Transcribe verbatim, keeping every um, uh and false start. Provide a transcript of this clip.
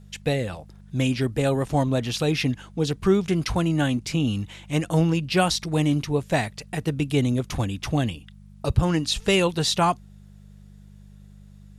bail. Major bail reform legislation was approved in twenty nineteen and only just went into effect at the beginning of twenty twenty. Opponents failed to stop